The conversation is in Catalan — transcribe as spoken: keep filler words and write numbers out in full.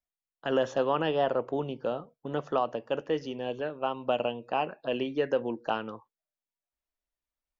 A la Segona Guerra Púnica, una flota cartaginesa va embarrancar a l'illa de Vulcano.